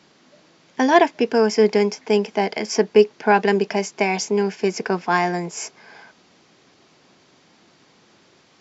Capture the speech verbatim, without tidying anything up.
A lot of people also don't think that it's a big problem because there's no physical violence.